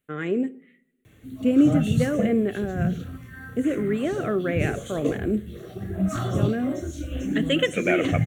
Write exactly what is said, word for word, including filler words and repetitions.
Nine. Danny DeVito and, uh, is it Rhea or Rhea Perlman? Y'all know? I think it's Rhea.